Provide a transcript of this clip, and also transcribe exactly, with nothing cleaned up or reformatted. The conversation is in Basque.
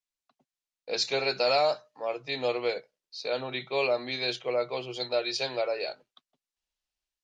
Ezkerretara, Martin Orbe, Zeanuriko Lanbide Eskolako zuzendari zen garaian.